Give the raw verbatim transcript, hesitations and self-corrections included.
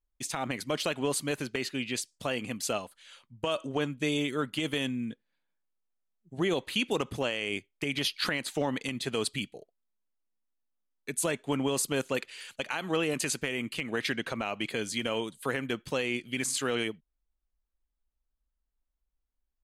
Tom Hanks, much like Will Smith is basically just playing himself. But when they are given real people to play, they just transform into those people. It's like when Will Smith, like, like I'm really anticipating King Richard to come out because, you know, for him to play Venus Australia